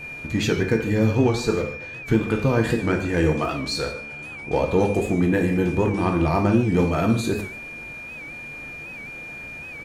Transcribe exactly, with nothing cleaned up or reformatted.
في شبكتها هو السبب في انقطاع خدماتها يوم أمس، وتوقف ميناء ميلبورن عن العمل يوم أمس